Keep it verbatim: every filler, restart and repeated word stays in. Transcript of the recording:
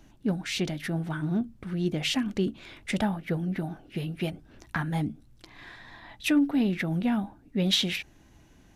永世的君王，独一的上帝，直到永永远远。阿们。尊贵荣耀原是